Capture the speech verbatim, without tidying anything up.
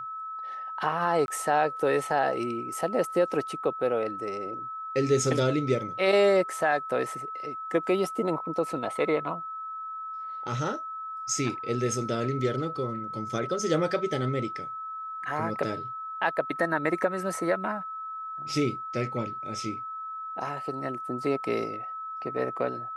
Ah, exacto, esa. Y sale este otro chico, pero el de... El de El... Soldado del Invierno. Exacto, ese, eh, creo que ellos tienen juntos una serie, ¿no? Ajá. Sí, el de Soldado del Invierno con, con Falcon se llama Capitán América, Ah, como Cap- tal. ah, Capitán América mismo se llama. Ah, Sí, tal cual, así. ah, genial, tendría que, que ver cuál.